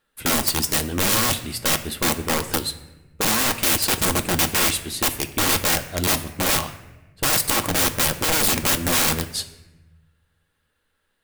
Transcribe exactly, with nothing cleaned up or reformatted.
influences then, I mean, I usually start this with the authors, but in our case it's really going to be very specific, you know, about a love of art. So let's talk about that. What is it about Mozart